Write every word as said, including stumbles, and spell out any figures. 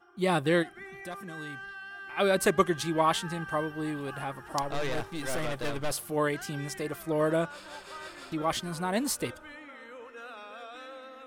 Yeah, they're definitely. I'd say Booker G. Washington probably would have a problem oh, yeah. with saying that they're them. the best four A team in the state of Florida. G. Washington's not in the state.